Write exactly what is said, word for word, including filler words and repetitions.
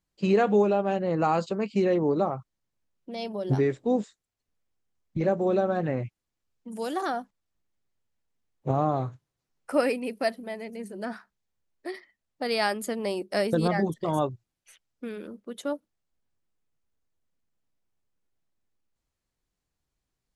खीरा बोला मैंने, लास्ट में खीरा ही बोला। नहीं बोला। बेवकूफ। खीरा बोला मैंने। बोला। हाँ। कोई नहीं, पर मैंने नहीं सुना। पर ये आंसर नहीं, अ, चल ये मैं पूछता आंसर है। हूँ अब। हम्म, पूछो।